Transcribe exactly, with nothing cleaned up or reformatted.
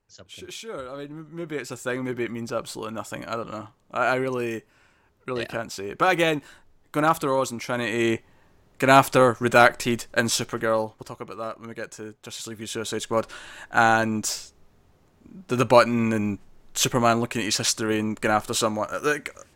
something. Sure, I mean, maybe it's a thing, maybe it means absolutely nothing. I don't know. I, I really, really yeah. can't say it. But again, going after Oz and Trinity, going after Redacted and Supergirl. We'll talk about that when we get to Justice League v Suicide Squad. And the, the Button and Superman looking at his history and going after someone. Like,